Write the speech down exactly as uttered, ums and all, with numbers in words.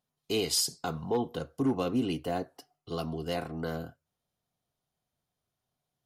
És amb molta probabilitat la moderna